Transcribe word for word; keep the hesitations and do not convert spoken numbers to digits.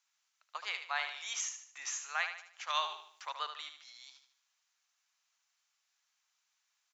Okay, my least disliked chore would probably be